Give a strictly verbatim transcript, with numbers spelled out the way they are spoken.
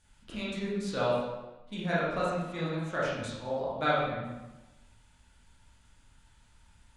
Came to himself, he had a pleasant feeling of freshness all about him.